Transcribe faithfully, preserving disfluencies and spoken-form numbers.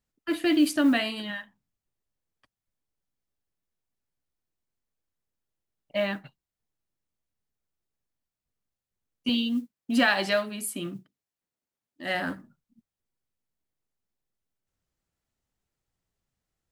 Mas feliz também, é. É, sim. Já, já ouvi sim. É.